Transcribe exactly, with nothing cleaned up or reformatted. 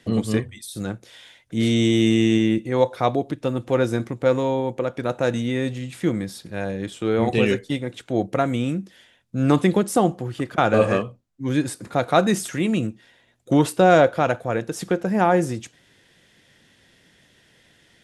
alguns Uhum. serviços, né? E eu acabo optando, por exemplo, pelo, pela pirataria de, de filmes. É, isso é uma coisa Entendi. que, tipo, pra mim, não tem condição, porque, cara, é- Aham. os- ca- cada streaming custa, cara, quarenta cinquenta reais. E, tipo,